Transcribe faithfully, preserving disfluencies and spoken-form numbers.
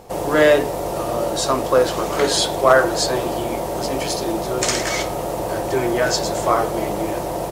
read uh, someplace where Chris Squire was saying he was interested in doing, uh, doing Yes as a five-man unit.